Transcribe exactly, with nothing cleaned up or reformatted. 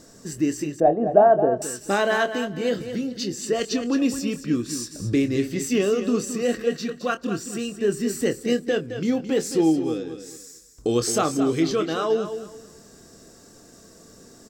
descentralizadas para atender vinte e sete municípios, beneficiando cerca de quatrocentas e setenta mil pessoas. O SAMU Regional